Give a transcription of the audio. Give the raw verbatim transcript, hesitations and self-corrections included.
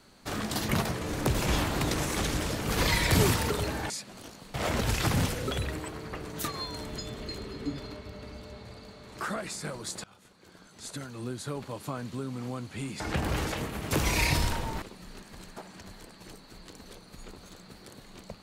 Christ, that was tough. Starting to lose hope I'll find Bloom in one piece.